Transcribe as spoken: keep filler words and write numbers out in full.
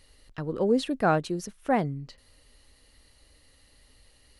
I will always regard you as a friend.